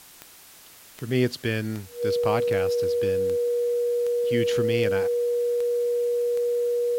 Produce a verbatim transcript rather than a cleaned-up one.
For me, it's been, this podcast has been huge for me, and I,